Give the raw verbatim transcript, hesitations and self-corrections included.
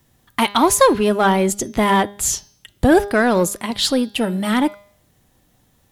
I also realized that both girls actually dramatically